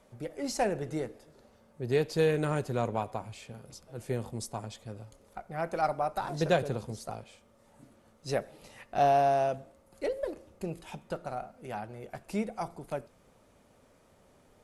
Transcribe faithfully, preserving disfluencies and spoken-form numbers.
بأي سنة بديت؟ بديت نهاية ال أربعة عشر ألفين وخمسة عشر كذا. نهاية ال أربعة عشر بداية ال خمسة عشر. زين. آه لمن كنت تحب تقرأ؟ يعني أكيد أكو فد